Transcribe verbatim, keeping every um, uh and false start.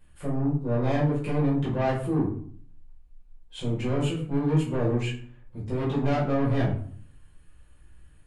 from the land of Canaan to buy food. So Joseph knew his brothers, but they did not know him.